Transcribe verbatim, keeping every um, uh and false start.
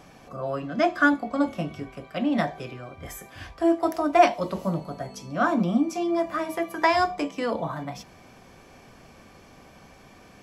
が多いので、韓国の研究結果になっているようです。ということで、男の子たちには人参が大切だよっていうお話。